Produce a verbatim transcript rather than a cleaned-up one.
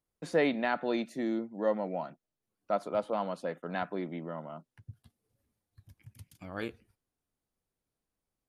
say Napoli two, Roma one. That's what that's what I'm gonna say for Napoli v Roma. All right.